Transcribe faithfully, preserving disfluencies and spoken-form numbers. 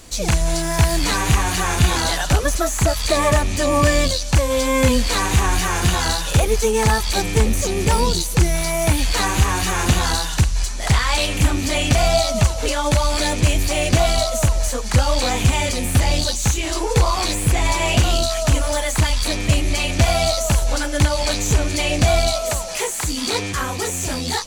I promise myself that I'll do anything, anything at all for them to notice me. But I ain't complaining, we all wanna be famous, so go ahead and say what you wanna say. You know what it's like to be nameless, wanna know what your name is. Cause see, when I was younger